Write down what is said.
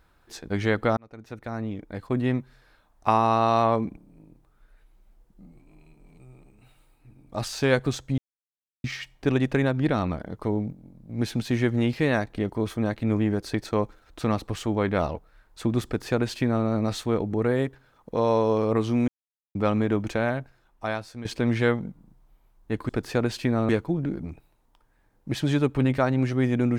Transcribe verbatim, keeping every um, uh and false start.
Takže jako já na tady setkání nechodím a asi jako spíš ty lidi tady nabíráme. Jako, myslím si, že v nich je nějaký, jako jsou nějaké nové věci, co, co nás posouvají dál. Jsou to specialisti na, na svoje obory, o, rozumí velmi dobře a já si myslím, že jako specialisti na jakou... Myslím si, že to podnikání může být jednodušší